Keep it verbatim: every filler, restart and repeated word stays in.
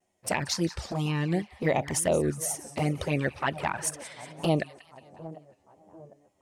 to actually plan your episodes and plan your podcast. And